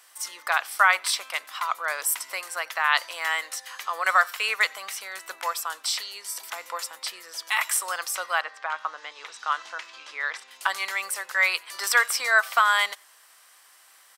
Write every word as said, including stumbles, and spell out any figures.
So you've got fried chicken, pot roast, things like that. And uh, one of our favorite things here is the boursin cheese. Fried boursin cheese is excellent. I'm so glad it's back on the menu. It was gone for a few years. Onion rings are great. Desserts here are fun.